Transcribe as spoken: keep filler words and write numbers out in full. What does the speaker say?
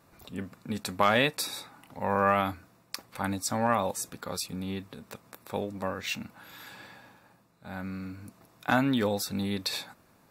you need to buy it or uh, find it somewhere else, because you need the full version. Um, and you also need